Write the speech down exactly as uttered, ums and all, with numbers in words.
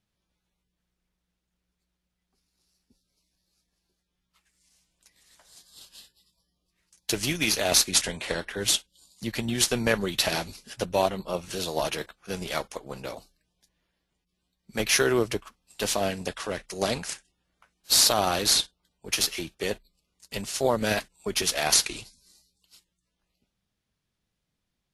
To view these ASCII string characters, you can use the Memory tab at the bottom of VisiLogic within the Output window. Make sure to have de defined the correct length, size, which is eight bit, and format, which is ASCII.